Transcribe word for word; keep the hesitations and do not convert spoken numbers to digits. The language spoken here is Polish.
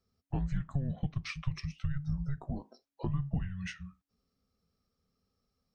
Mam wielką ochotę przytoczyć tu jeden wykład, ale boję się.